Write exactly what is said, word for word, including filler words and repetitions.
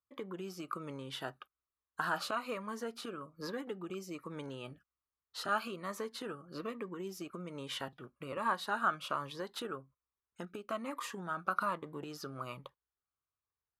diguri ikumi n'ishatu, aha shaaha emwe z'ekiro zibe diguri ikumi n'ina, shaaha ina z'ekiro zibe diguri ikumi n'ishatu, reero aha shaaha mushanju z'ekiro empiita n'ekushuuma mpaka aha diguri mwenda.